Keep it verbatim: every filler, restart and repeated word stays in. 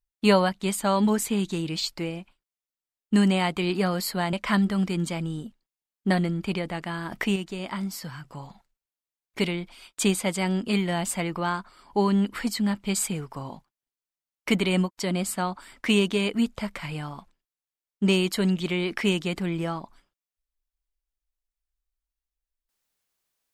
여호와께서 모세에게 이르시되 눈의 아들 여호수아에 감동된 자니 너는 데려다가 그에게 안수하고 그를 제사장 엘르아살과 온 회중 앞에 세우고 그들의 목전에서 그에게 위탁하여 내 존귀를 그에게 돌려